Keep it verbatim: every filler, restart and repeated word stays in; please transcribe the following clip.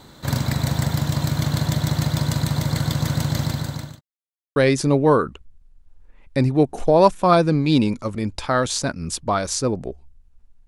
Phrase in a word, and he will qualify the meaning of an entire sentence by a syllable.